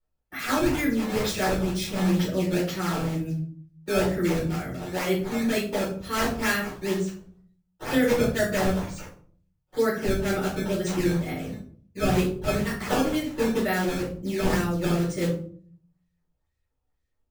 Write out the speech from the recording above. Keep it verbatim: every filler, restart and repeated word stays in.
How did your media strategy change over time for Korean Dharma? Right? It seems like the podcast was serving a purpose for Korean Dharma up until this year's day. Right? But how did you think about it now relative